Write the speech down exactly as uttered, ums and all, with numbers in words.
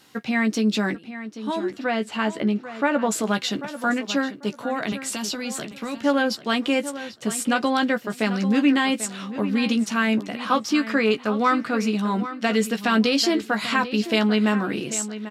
Your parenting journey. Home Threads has an incredible selection of furniture, decor, and accessories like throw pillows, blankets to snuggle under for family movie nights or reading time that helps you create the warm, cozy home that is the foundation for happy family memories.